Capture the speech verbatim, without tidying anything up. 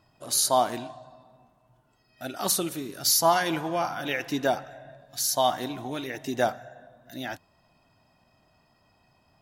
الصائل. الأصل في الصائل هو الاعتداء، الصائل هو الاعتداء يعني